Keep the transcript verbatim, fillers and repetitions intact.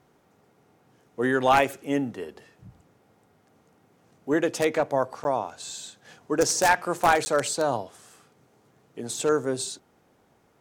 where your life ended. We're to take up our cross. We're to sacrifice ourselves in service